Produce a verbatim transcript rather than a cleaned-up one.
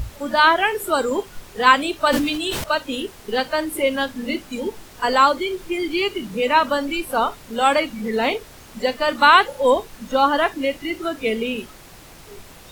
उदाहरण स्वरूप रानी पद्मिनी पति रतन सेनक मृत्यु अलाउद्दीन खिलजीक घेराबंदी सँ लड़ैत भेलनि, जकर बाद ओ जौहरक नेतृत्व केली।